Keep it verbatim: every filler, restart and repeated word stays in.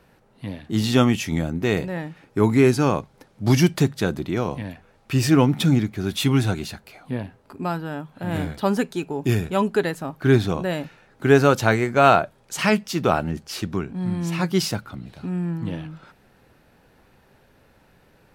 예. 이 지점이 중요한데 네. 여기에서 무주택자들이요. 예. 빚을 엄청 일으켜서 집을 사기 시작해요. 예. 맞아요. 예. 예. 전세 끼고 예. 영끌에서. 그래서 네. 그래서 자기가 살지도 않을 집을 음. 사기 시작합니다. 음. 예.